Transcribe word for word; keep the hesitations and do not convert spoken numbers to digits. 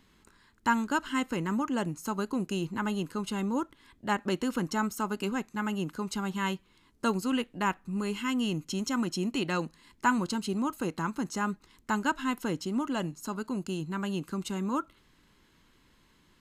tăng gấp hai phẩy năm mươi mốt lần so với cùng kỳ năm hai nghìn không trăm hai mươi mốt, đạt bảy mươi tư phần trăm so với kế hoạch năm hai nghìn không trăm hai mươi hai. Tổng du lịch đạt mười hai nghìn chín trăm mười chín tỷ đồng, tăng một trăm chín mươi mốt phẩy tám phần trăm, tăng gấp hai phẩy chín mươi mốt lần so với cùng kỳ năm hai nghìn không trăm hai mươi mốt.